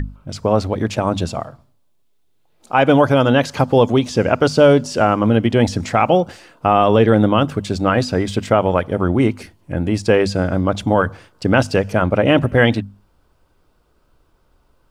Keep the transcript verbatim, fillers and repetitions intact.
as well as what your challenges are. I've been working on the next couple of weeks of episodes. Um, I'm going to be doing some travel uh, later in the month, which is nice. I used to travel like every week, and these days uh, I'm much more domestic, um, but I am preparing to